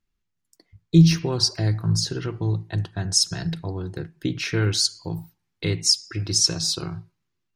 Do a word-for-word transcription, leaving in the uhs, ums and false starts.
Each was a considerable advancement over the features of its predecessor.